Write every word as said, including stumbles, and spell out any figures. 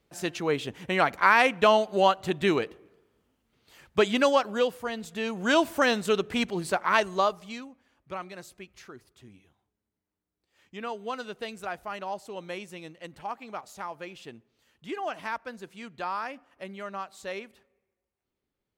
situation. And you're like, I don't want to do it. But you know what real friends do? Real friends are the people who say, I love you, but I'm going to speak truth to you. You know, one of the things that I find also amazing in, in talking about salvation, do you know what happens if you die and you're not saved?